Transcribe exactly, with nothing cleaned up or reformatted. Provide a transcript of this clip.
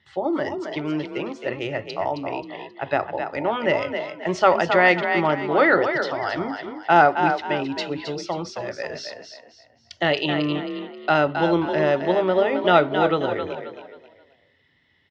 performance, given the things that he had told me about what went on there. And so I dragged my lawyer at the time uh, with me to a Hillsong service uh, in uh, Woolloomooloo, no, Waterloo.